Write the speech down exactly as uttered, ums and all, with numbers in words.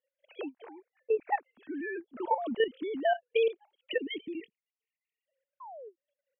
plus grande qu'il a et que mes yeux.